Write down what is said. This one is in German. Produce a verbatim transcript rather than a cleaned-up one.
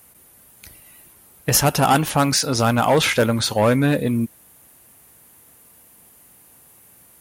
Es hatte anfangs seine Ausstellungsräume in